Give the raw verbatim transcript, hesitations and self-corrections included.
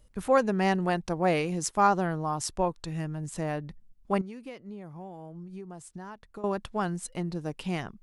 Before the man went away, his father-in-law spoke to him and said, "When you get near home, you must not go at once into the camp.